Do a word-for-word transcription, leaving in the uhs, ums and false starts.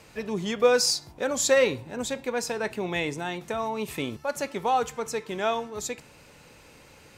do Ribas, eu não sei, eu não sei porque vai sair daqui um mês, né? Então, enfim, pode ser que volte, pode ser que não, eu sei que